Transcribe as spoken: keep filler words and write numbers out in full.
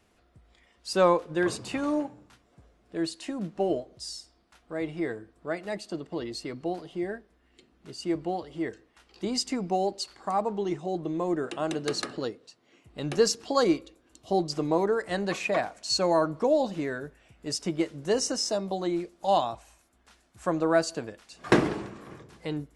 So there's two, there's two bolts right here, right next to the pulley. You see a bolt here, you see a bolt here. These two bolts probably hold the motor onto this plate. And this plate holds the motor and the shaft. So our goal here is to get this assembly off from the rest of it and